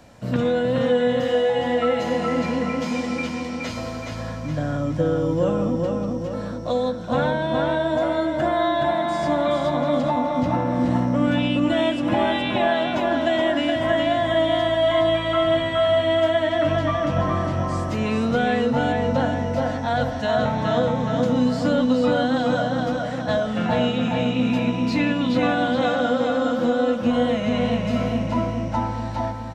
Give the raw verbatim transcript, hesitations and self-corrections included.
Now the world of that song ring as clear than it is. Still I look back after those of love I need to love again.